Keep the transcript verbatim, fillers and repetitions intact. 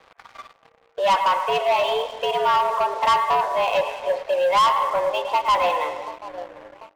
y a partir de ahí firma un contrato de exclusividad con dicha cadena.